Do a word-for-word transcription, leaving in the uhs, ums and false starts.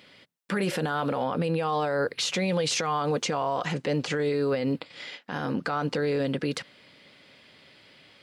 pretty phenomenal. I mean, y'all are extremely strong, what y'all have been through and um, gone through, and to be t-